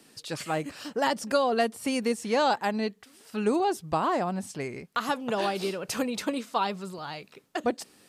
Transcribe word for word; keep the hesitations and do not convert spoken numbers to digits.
It's just like, let's go, let's see this year. And it flew us by, honestly. I have no idea what twenty twenty-five was like. But